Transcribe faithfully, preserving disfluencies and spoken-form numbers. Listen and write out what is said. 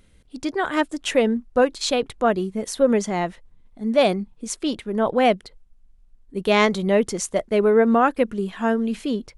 He did not have the trim, boat-shaped body that swimmers have, and then his feet were not webbed. The gander noticed that they were remarkably homely feet,